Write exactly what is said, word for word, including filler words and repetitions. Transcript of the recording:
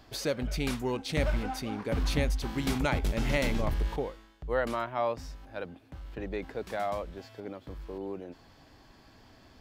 seventeen world champion team got a chance to reunite and hang off the court. We're at my house, had a pretty big cookout, just cooking up some food, and